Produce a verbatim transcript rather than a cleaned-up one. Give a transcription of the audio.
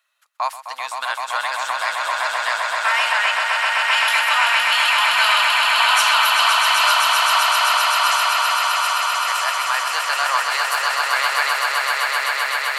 Off the news minute for joining us from Hi, hi. Thank you for having me on the last podcast. Yes, and we might just tell our audience